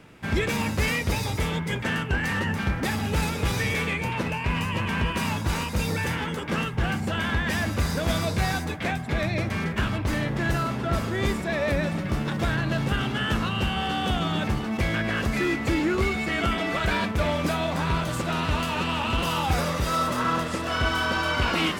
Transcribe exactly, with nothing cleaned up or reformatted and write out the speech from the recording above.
You know I came from a broken family, never learned the meaning of love. Hopped around the countryside, no one was there to catch me. I've been picking up the pieces, I finally found my heart. I got to, to use it on, but I don't know how to start. I don't know how to start. I need